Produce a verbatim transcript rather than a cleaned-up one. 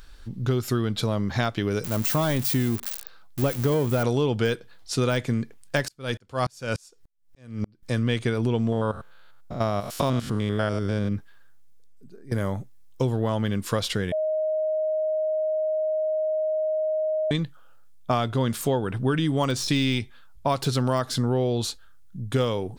go through until I'm happy with it. And I'm trying to let go of that a little bit so that I can expedite the process and and make it a little more uh, fun for me rather than, you know, overwhelming and frustrating. Uh, going forward, where do you want to see Autism Rocks and Rolls go?